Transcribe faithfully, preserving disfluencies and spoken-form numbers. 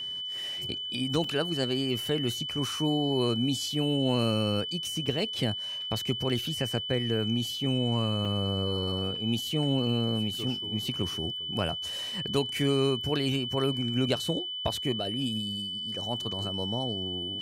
Et, et donc là, vous avez fait le cyclo-show euh, Mission euh, X Y, parce que pour les filles, ça s'appelle Mission euh, Mission euh, Mission cyclo-show. Voilà. Donc euh, pour les pour le, le garçon, parce que bah lui, il, il rentre dans un moment où